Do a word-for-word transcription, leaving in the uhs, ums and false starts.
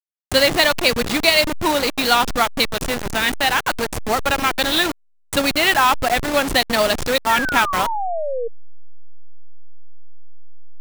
So they said, okay, would you get in the pool if you lost rock, paper, scissors? And I said, I'm a good sport, but I'm not going to lose. So we did it off, but everyone said, no, let's do it on camera.